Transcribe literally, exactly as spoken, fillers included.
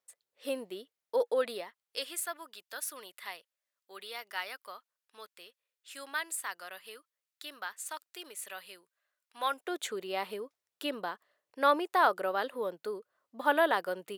ହିନ୍ଦୀ ଓ ଓଡ଼ିଆ ଏହିସବୁ ଗୀତ ଶୁଣିଥାଏ। ଓଡ଼ିଆ ଗାୟକ ମୋତେ ହ୍ୟୁମାନ ସାଗର ହେଉ କିମ୍ବା ଶକ୍ତି ମିଶ୍ର ହେଉ, ମଣ୍ଟୁ ଛୁରିଆ ହେଉ କିମ୍ବା ନମିତା ଅଗ୍ରୱାଲ ହୁଅନ୍ତୁ ଭଲ ଲାଗନ୍ତି।